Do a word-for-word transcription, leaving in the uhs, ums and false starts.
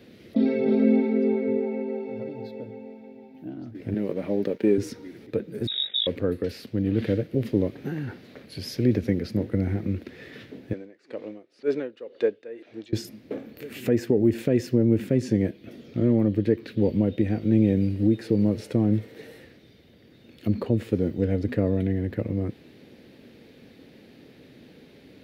I know what the hold-up is, but it's a progress when you look at it, awful lot. Ah, it's just silly to think it's not going to happen in the next couple of months. There's no drop-dead date. We just face what we face when we're facing it. I don't want to predict what might be happening in weeks or months' time. I'm confident we'll have the car running in a couple of months.